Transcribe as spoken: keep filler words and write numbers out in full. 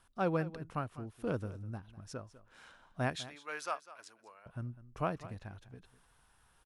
I went a trifle further than that myself. I actually rose up, as it were, and tried to get out of it.